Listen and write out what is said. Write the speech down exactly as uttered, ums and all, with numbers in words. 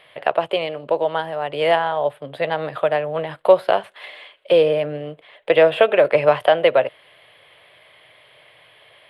capaz tienen un poco más de variedad o funcionan mejor algunas cosas, em, pero yo creo que es bastante parecido.